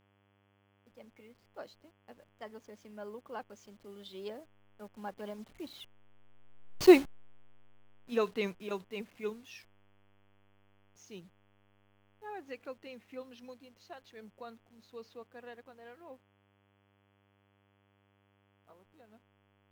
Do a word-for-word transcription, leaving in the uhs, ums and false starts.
Entendo que eles gostem. Apesar de eu ser esse maluco lá com a cientologia, o Kumatora é muito fixe. Sim. E ele tem, ele tem filmes. Sim. Estava a dizer que ele tem filmes muito interessantes, mesmo quando começou a sua carreira, quando era novo. Vale a pena.